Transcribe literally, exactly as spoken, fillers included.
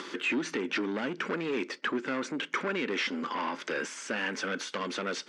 Tuesday, July twenty-eighth, two thousand twenty edition of the SANS Internet Storm Center's